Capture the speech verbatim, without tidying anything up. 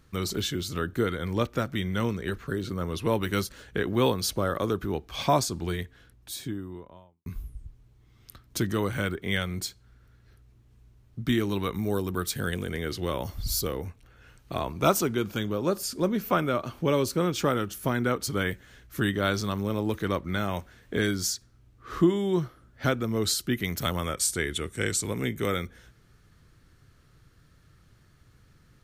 those issues that are good, and let that be known that you're praising them as well, because it will inspire other people possibly to um, to go ahead and be a little bit more libertarian leaning as well. So um, that's a good thing. But let's let me find out what I was going to try to find out today for you guys, and I'm going to look it up now, is who had the most speaking time on that stage. Okay, so let me go ahead and